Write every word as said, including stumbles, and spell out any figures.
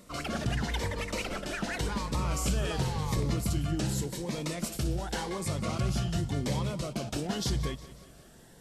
I said, focus to you. So for the next four hours, I got a shit you can wanna about the boring shit they